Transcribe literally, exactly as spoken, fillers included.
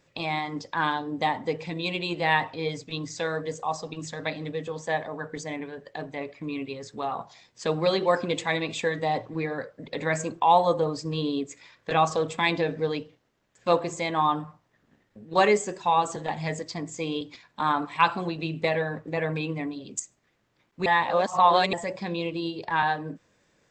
and um, that the community that is being served is also being served by individuals that are representative of, of the community as well. So really working to try to make sure that we're addressing all of those needs, but also trying to really focus in on what is the cause of that hesitancy. Um, how can we be better, better meeting their needs? We, us all as a community, um,